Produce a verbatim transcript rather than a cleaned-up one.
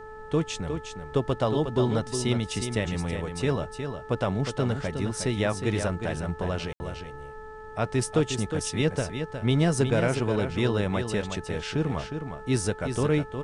точным, то потолок был над всеми частями моего тела, потому что находился я в горизонтальном положении. От источника света меня загораживала белая матерчатая ширма, из-за которой